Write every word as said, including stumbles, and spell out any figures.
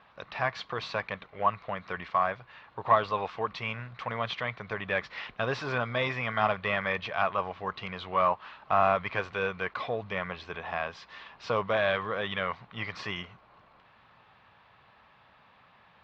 attacks per second, one point three five. Requires level fourteen, twenty-one strength, and thirty dex. Now this is an amazing amount of damage at level fourteen as well, uh, because of the, the cold damage that it has. So, uh, you know, you can see